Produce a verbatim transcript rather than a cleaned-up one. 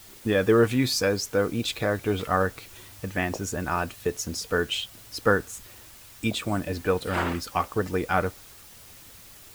Yeah, the review says, though, each character's arc advances in odd fits and spurts, spurts. Each one is built around these awkwardly out of